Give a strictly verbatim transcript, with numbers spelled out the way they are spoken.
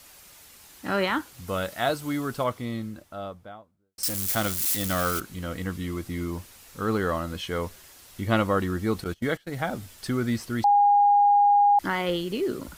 Oh yeah. But as we were talking uh, about this and kind of in our you know interview with you earlier on in the show, you kind of already revealed to us you actually have two of these three. I do.